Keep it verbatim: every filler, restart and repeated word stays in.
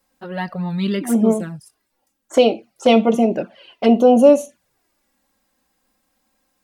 Habla como mil excusas. Uh-huh. Sí, cien por ciento. Entonces,